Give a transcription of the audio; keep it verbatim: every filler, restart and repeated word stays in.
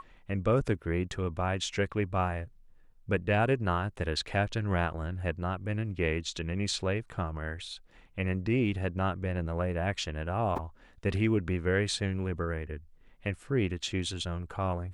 and both agreed to abide strictly by it, but doubted not that as Captain Ratlin had not been engaged in any slave commerce, and indeed had not been in the late action at all, that he would be very soon liberated, and free to choose his own calling.